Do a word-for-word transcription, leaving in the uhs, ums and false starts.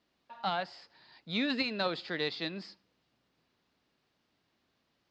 us using those traditions